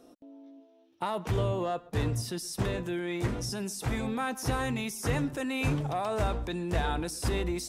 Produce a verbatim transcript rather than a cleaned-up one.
I'll blow up into smithereens and spew my tiny symphony all up and down a city street.